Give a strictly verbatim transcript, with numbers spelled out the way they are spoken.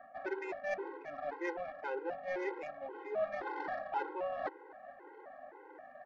emociones a todos.